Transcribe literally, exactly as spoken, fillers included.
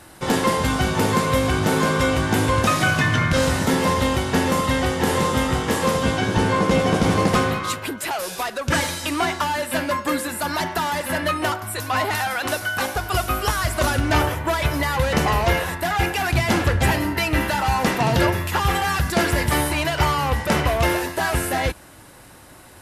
You can tell by the red in my eyes and the bruises on my thighs and the knots in my hair and the bath full of flies that I'm not right now at all. There I go again, pretending that I'll fall. Don't call the doctors, they've seen it all before. They'll say